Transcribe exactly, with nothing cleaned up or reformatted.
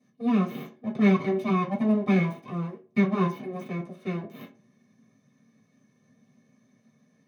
Yes, replied M J with an embarrassed air. I was from the south of France.